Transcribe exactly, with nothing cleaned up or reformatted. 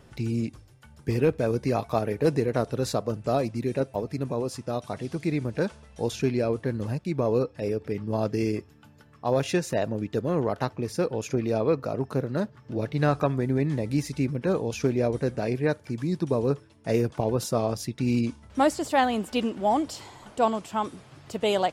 පෙර පැවති ආකාරයට දෙරට අතර සබඳතා ඉදිරියටත් පවතින බව සිතා කටයුතු කිරීමට ඕස්ට්‍රේලියාවට නොහැකි බව ඇය පෙන්වාදේ. අවශ්‍ය සෑම විටම රටක් ලෙස ඕස්ට්‍රේලියාව ගරු කරන වටිනාකම් වෙනුවෙන් නැගී සිටීමට ඕස්ට්‍රේලියාවට ධෛර්යයක් තිබිය යුතු බව ඇය පවසා සිටී. Most Australians didn't want Donald Trump to be elected.